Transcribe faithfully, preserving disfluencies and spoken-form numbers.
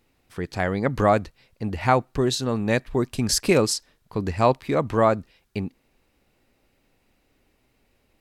retiring abroad, and how personal networking skills could help you abroad in